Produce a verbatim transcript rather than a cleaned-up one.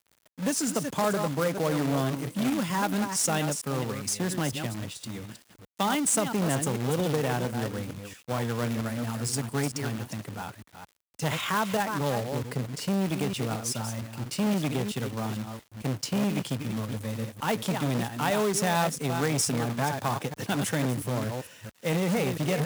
This is the part of the break while you run. If you haven't signed up for a race, here's my challenge to you. Find something that's a little bit out of your range while you're running right now. This is a great time to think about it. To have that goal will continue to get you outside, continue to get you to run, continue to keep you motivated. I keep doing that. I always have a race in my back pocket that I'm training for. And it, hey, if you get